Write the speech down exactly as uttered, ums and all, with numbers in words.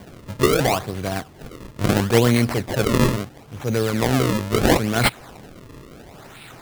block of that. And going into code for the remainder of the semester.